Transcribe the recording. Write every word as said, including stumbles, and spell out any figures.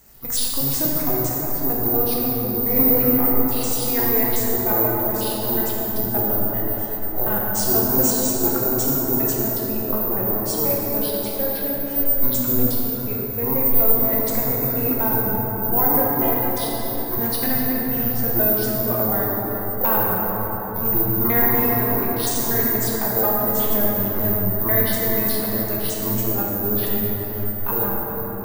Exclusive content with Ocean really experience developers and management development. Uh, so this is a content that's going to be open space version version. It's going to be very relevant. It's going to be um, more movement, and it's going to be for those who are um, you know, learning and experienced about this journey and very serious about the digital evolution. Um,